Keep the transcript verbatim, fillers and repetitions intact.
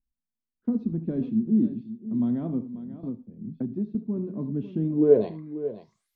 Classification is, among other, among other things, a discipline of machine learning.